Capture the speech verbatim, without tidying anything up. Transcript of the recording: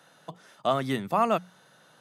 呃，引发了